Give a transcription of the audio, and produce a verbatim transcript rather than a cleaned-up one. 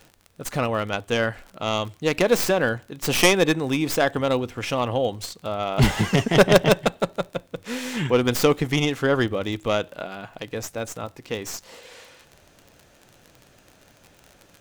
that's kind of where I'm at there. Um, yeah, get a center. It's a shame they didn't leave Sacramento with Richaun Holmes. Uh, would have been so convenient for everybody, but uh, I guess that's not the case.